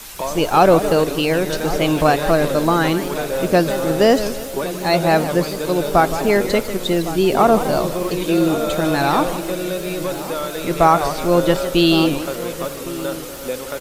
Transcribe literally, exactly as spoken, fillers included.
the autofilled here to the same black color as the line, because for this, I have this little box here ticked, which is the autofill. If you turn that off, your box will just be